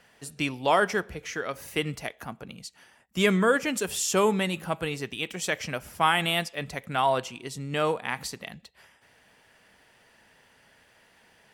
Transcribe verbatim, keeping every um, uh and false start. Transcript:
the larger picture of fintech companies. The emergence of so many companies at the intersection of finance and technology is no accident.